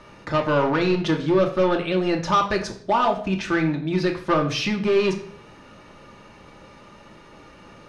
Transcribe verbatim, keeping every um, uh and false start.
Cover a range of U F O and alien topics while featuring music from shoegaze,